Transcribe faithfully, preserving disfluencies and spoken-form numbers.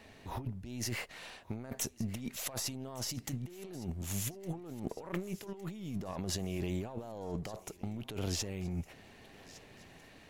goed bezig met die fascinatie te delen. Vogelen, ornithologie, dames en heren, jawel, dat moet er zijn.